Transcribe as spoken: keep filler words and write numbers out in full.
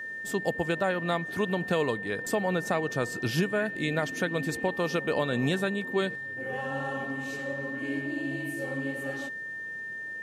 Opowiadają nam trudną teologię. Są one cały czas żywe i nasz przegląd jest po to, żeby one nie zanikły.